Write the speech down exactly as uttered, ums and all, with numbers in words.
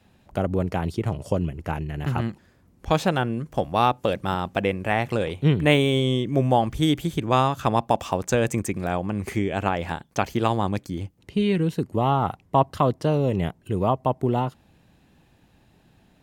กระบวนการคิดของคนเหมือนกันนะครับเพราะฉะนั้นผมว่าเปิดมาประเด็นแรกเลยในมุมมองพี่พี่คิดว่าคำว่า pop culture จริงๆแล้วมันคืออะไรฮะจากที่เล่ามาเมื่อกี้พี่รู้สึกว่า pop culture เนี่ยหรือว่า popular